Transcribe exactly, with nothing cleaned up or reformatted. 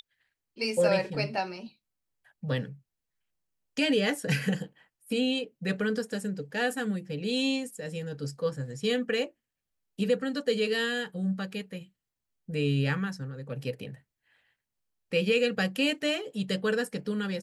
Listo, a Por ver, ejemplo, cuéntame. bueno, ¿qué harías si de pronto estás en tu casa muy feliz, haciendo tus cosas de siempre, y de pronto te llega un paquete de Amazon o de cualquier tienda? Te llega el paquete y te acuerdas que tú no habías